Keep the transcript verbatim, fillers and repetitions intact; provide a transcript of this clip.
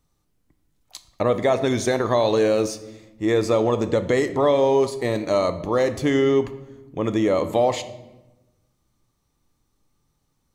I don't know if you guys know who Xander Hall is. He is uh, one of the debate bros in uh, BreadTube, one of the uh, Volsh